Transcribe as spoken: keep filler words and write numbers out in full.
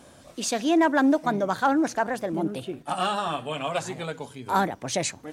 Y seguían hablando cuando bajaban los cabras del monte. Ah, bueno, ahora sí que lo he cogido. Ahora, pues eso.